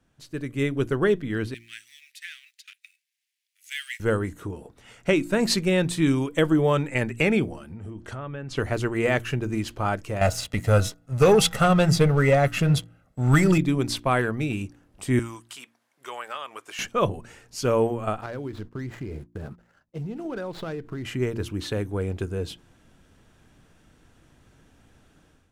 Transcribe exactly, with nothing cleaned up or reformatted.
Did a gig with the Rapiers in my hometown, Tutton. Very, very cool. Hey, thanks again to everyone and anyone who comments or has a reaction to these podcasts, because those comments and reactions really do inspire me to keep going on with the show. So uh, I always appreciate them. And you know what else I appreciate as we segue into this?